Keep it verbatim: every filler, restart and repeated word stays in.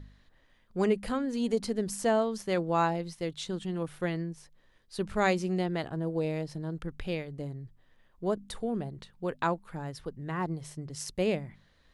When it comes either to themselves, their wives, their children, or friends, surprising them at unawares and unprepared, then what torment, what outcries, what madness and despair!